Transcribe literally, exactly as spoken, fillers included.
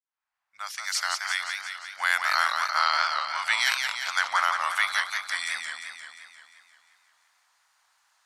Nothing is happening when I'm uh, moving it, and then when I'm moving it, the